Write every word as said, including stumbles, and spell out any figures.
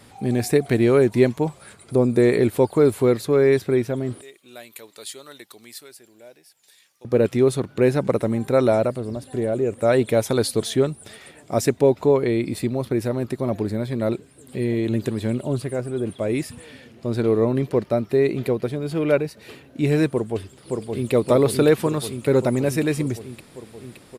en este periodo de tiempo donde el foco de esfuerzo es precisamente la incautación o el decomiso de celulares, operativo sorpresa para también trasladar a personas privadas de libertad dedicadas a la extorsión. Hace poco eh, hicimos precisamente con la Policía Nacional eh, la intervención en once cárceles del país, donde se logró una importante incautación de celulares y es ese propósito, propósito incautar los teléfonos, pero también hacerles investigación.